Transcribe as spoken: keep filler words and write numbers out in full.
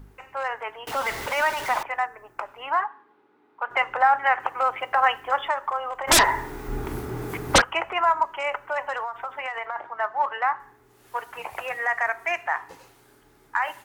del delito de prevaricación administrativa contemplado en el artículo doscientos veintiocho del Código Penal. ¿Por qué estimamos que esto es vergonzoso y además una burla? Porque si en la carpeta hay